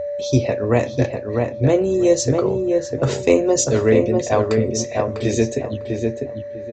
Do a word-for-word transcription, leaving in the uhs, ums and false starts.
He had read that, had read that many years ago, many years ago a famous Arabian alchemist had visited, visited, visited